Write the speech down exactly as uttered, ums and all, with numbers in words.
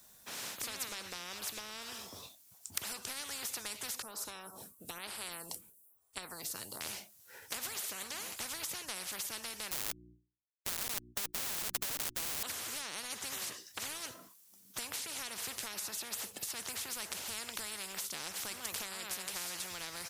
So it's my mom's mom, who apparently used to make this coleslaw by hand every Sunday. Every Sunday? Every Sunday for Sunday dinner. Yeah, and I think, I don't think she had a food processor, so I think she was like hand grating stuff, like oh carrots God. and cabbage and whatever.